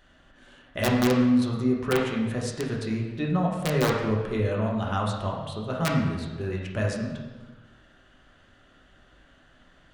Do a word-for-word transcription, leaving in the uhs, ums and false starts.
Emblems of the approaching festivity did not fail to appear on the housetops of the humblest village peasant.